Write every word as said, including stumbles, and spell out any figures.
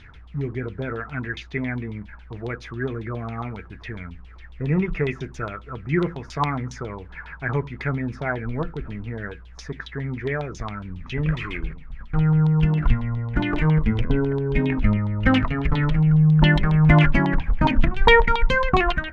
you'll get a better understanding of what's really going on with the tune. In any case, it's a, a beautiful song, so I hope you come inside and work with me here at Six String Jazz on Gingy.